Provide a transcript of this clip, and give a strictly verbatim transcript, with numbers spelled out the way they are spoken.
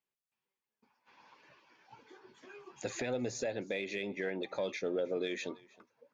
The film is set in Beijing during the Cultural Revolution.